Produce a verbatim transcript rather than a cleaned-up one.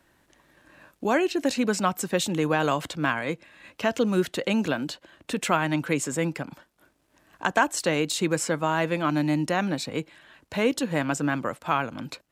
Worried that he was not sufficiently well off to marry, Kettle moved to England to try and increase his income. At that stage, he was surviving on an indemnity paid to him as a Member of Parliament,